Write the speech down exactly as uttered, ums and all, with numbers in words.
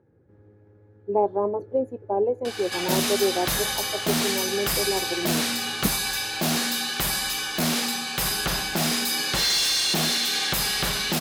Las ramas principales empiezan a deteriorarse hasta que finalmente el árbol muere.